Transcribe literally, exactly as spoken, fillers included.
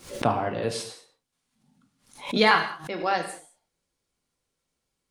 the hardest. Yeah, it was.